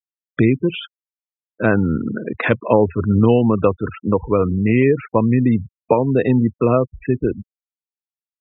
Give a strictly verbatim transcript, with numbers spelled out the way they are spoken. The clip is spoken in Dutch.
Peter. En ik heb al vernomen dat er nog wel meer familiebanden in die plaats zitten.